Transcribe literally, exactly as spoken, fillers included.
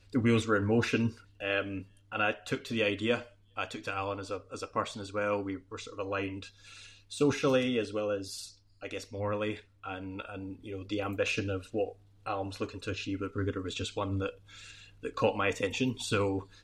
the wheels were in motion. Um, and I took to the idea. I took to Alan as a as a person as well. We were sort of aligned socially as well as, I guess, morally. And, and you know, the ambition of what Alan was looking to achieve with Brugger was just one that, that caught my attention. So